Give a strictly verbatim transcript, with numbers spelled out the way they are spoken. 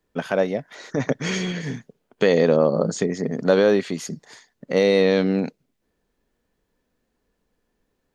Guadalajara ya. Pero sí, sí, la veo difícil. Eh,